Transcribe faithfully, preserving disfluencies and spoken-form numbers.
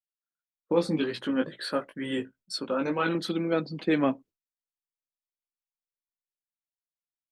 Sowas in die Richtung hätte ich gesagt. Wie ist so deine Meinung zu dem ganzen Thema?